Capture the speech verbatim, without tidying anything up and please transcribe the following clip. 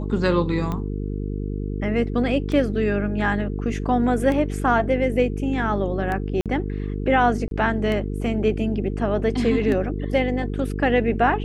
güzel oluyor. Evet, bunu ilk kez duyuyorum. Yani kuşkonmazı hep sade ve zeytinyağlı olarak yedim. Birazcık ben de senin dediğin gibi tavada çeviriyorum. Üzerine tuz, karabiber,